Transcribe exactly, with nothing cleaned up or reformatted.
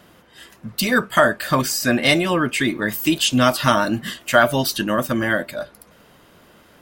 Deer Park hosts an annual retreat where Thich Nhat Hanh travels to North America.